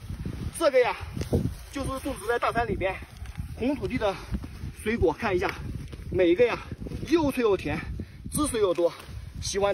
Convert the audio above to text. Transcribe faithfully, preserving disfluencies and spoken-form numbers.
这个呀，就是种植在大山里边红土地的水果，看一下，每一个呀又脆又甜，汁水又多，喜欢。